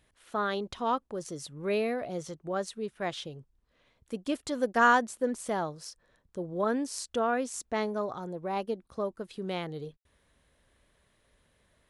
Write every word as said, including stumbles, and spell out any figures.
Fine talk was as rare as it was refreshing. The gift of the gods themselves, the one starry spangle on the ragged cloak of humanity.